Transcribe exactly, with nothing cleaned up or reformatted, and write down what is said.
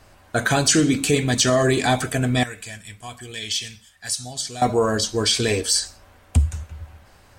The country became majority African American in population as most laborers were slaves.